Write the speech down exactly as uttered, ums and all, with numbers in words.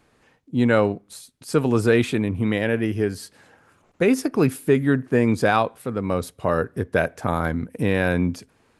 you know, civilization and humanity has basically figured things out for the most part at that time. And